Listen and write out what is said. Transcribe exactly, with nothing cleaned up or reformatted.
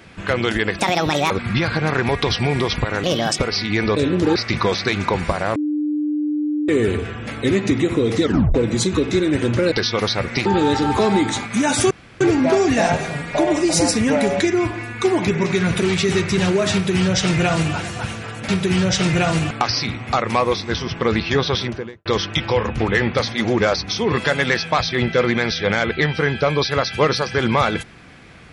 Buscando el bienestar de la humanidad. Viajan a remotos mundos paralelos, persiguiendo místicos de incomparable. Eh, en este kiosco de tierra cuarenta y cinco tienen ejemplares de tesoros artísticos de John Comics. Y a solo un dólar. ¿Cómo dice el señor kiosquero? ¿Cómo que porque nuestro billete tiene a Washington y no a John Brown? Washington y no a John Brown. Así, armados de sus prodigiosos intelectos y corpulentas figuras, surcan el espacio interdimensional enfrentándose a las fuerzas del mal